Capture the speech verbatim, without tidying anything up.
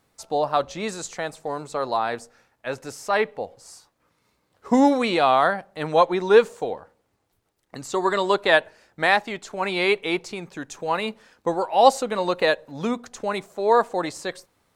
gospel, how Jesus transforms our lives as disciples, who we are and what we live for. And so we're going to look at Matthew twenty-eight, eighteen through twenty, but we're also going to look at Luke twenty-four, forty-six